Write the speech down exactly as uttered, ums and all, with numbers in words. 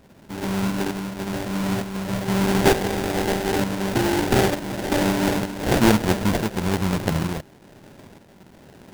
Siempre quise tener una familia.